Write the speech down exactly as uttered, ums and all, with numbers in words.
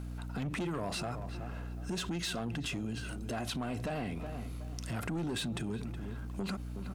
I'm Peter Alsop. This week's song to choose is That's My Thang. After we listen to it, we'll talk.